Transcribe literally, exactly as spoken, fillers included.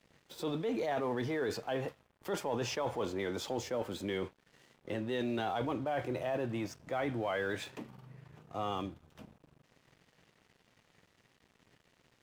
So the big add over here is, I first of all, this shelf wasn't here. This whole shelf was new. And then uh, I went back and added these guide wires. Um,